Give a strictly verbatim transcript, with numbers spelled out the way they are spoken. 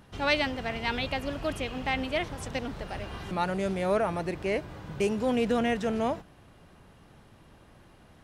সবাই জানতে পারে যে আমরা এই কাজগুলো করছি এবং তার নিজেরা সচেতন হতে পারে। মাননীয় মেয়র আমাদেরকে ডেঙ্গু নিধনের জন্য